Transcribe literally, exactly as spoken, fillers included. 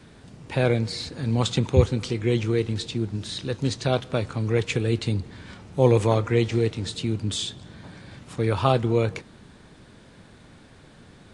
Parents, and most importantly, graduating students, let me start by congratulating all of our graduating students for your hard work